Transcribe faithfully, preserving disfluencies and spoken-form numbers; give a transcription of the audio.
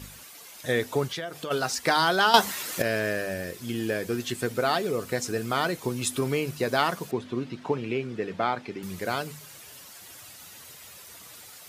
Eh, concerto alla Scala eh, il dodici febbraio, l'Orchestra del Mare con gli strumenti ad arco costruiti con i legni delle barche dei migranti.